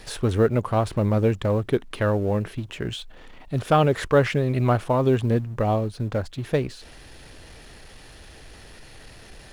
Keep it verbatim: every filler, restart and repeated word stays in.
This was written across my mother's delicate, careworn features, and found expression in my father's knitted brows and dusty face.